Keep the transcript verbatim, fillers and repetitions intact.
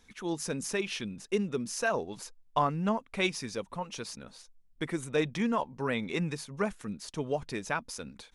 Sexual sensations in themselves are not cases of consciousness, because they do not bring in this reference to what is absent.